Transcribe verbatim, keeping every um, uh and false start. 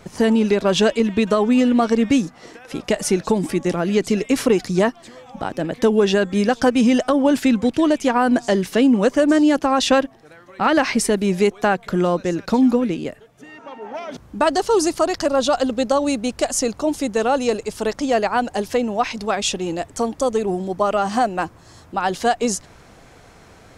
الثاني للرجاء البيضاوي المغربي في كأس الكونفدرالية الإفريقية بعدما توج بلقبه الأول في البطولة عام ألفين وثمانية عشر على حساب فيتا كلوب الكونغولي. بعد فوز فريق الرجاء البيضاوي بكأس الكونفدرالية الإفريقية لعام ألفين وواحد وعشرين تنتظره مباراة هامة مع الفائز